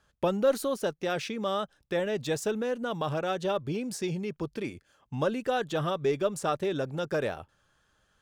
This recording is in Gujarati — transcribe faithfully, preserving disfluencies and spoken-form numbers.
પંદરસો સત્યાશીમાં, તેણે જેસલમેરના મહારાજા ભીમ સિંહની પુત્રી મલિકા જહાં બેગમ સાથે લગ્ન કર્યા.